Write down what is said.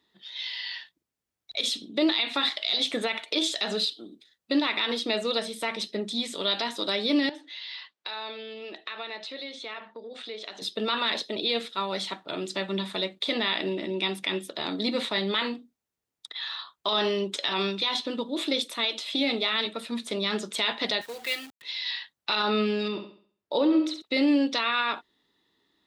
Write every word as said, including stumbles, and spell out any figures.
Ich bin einfach, ehrlich gesagt, ich, also ich bin da gar nicht mehr so, dass ich sage, ich bin dies oder das oder jenes. Ähm, aber natürlich, ja, beruflich, also ich bin Mama, ich bin Ehefrau, ich habe ähm, zwei wundervolle Kinder, einen, einen ganz, ganz ähm, liebevollen Mann. Und ähm, ja, ich bin beruflich seit vielen Jahren, über fünfzehn Jahren Sozialpädagogin ähm, und bin da